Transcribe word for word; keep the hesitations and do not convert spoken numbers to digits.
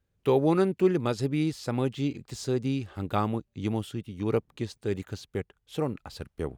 تعاوُنن تُلۍ مذہبی، سمٲجی، اقتصٲدی ہنگامہٕ یِمو سۭتۍ یورپ کِس تٲریخس پیٹھ سروٚن اثر پیوٚو۔